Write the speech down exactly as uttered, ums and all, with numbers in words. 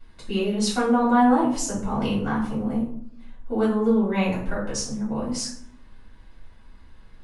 "To be Ada's friend all my life," said Pauline laughingly, but with a little ring of purpose in her voice.